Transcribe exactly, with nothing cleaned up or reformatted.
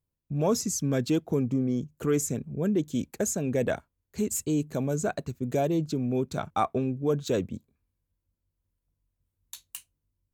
Moses Maje-Kondumi Crescent wanda ke ƙasan gada, kai tsaye kamar za a tafi garejin mota a unguwar Jabi.